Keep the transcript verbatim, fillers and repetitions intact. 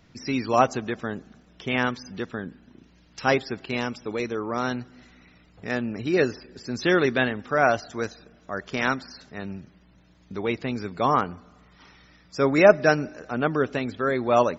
He sees lots of different camps, different types of camps, the way they're run. And he has sincerely been impressed with our camps and the way things have gone. So we have done a number of things very well at